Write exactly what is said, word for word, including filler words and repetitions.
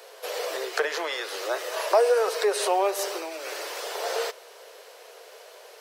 em prejuízos, né? Mas as pessoas não